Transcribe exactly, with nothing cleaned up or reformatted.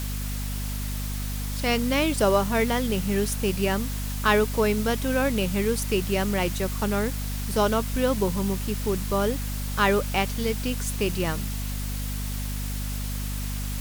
চেন্নাইৰ জৱাহৰলাল নেহৰু ষ্টেডিয়াম আৰু কোইম্বাটুৰৰ নেহৰু ষ্টেডিয়াম ৰাজ্যখনৰ জনপ্ৰিয় বহুমুখী ফুটবল আৰু এথলেটিকছ ষ্টেডিয়াম।